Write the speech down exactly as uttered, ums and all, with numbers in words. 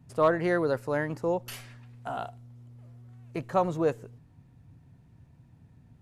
Started here with our flaring tool. Uh, it comes with